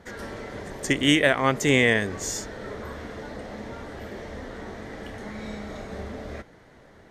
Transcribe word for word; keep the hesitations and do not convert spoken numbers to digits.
to eat at Auntie Anne's.